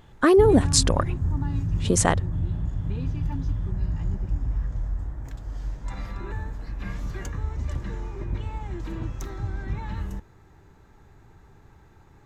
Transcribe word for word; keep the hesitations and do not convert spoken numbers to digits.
I know that story, she said.